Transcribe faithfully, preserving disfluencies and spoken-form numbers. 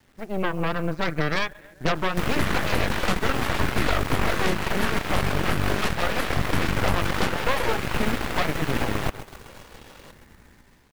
Bu imamlarımıza göre yabancı kadın